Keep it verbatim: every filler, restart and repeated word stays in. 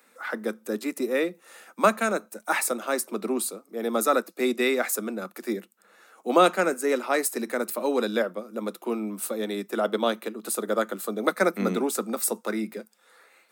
حقت جي تي اي ما كانت أحسن هايست مدروسة، يعني ما زالت باي داي أحسن منها بكثير، وما كانت زي الهايست اللي كانت في أول اللعبة لما تكون يعني تلعب بمايكل وتسرق ذاك الفندق، ما كانت م. مدروسة بنفس الطريقة.